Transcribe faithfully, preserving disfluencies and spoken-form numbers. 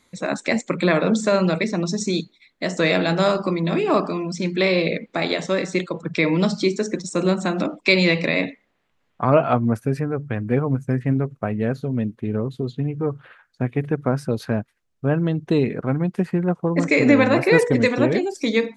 ¿Sabes qué es? Porque la verdad me está dando risa. No sé si estoy hablando con mi novio o con un simple payaso de circo, porque unos chistes que te estás lanzando, que ni de creer. Ahora ah, me está diciendo pendejo, me está diciendo payaso, mentiroso, cínico. O sea, ¿qué te pasa? O sea, realmente, realmente sí es la Es forma que de que verdad demuestras crees que que, me de verdad quieres. piensas que yo